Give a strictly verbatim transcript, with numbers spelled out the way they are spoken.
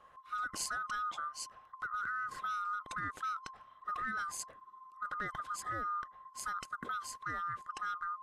He looks so dangerous that we all flee up to our feet, and Ulas, with the back of his hand, sent the cross flying off the table.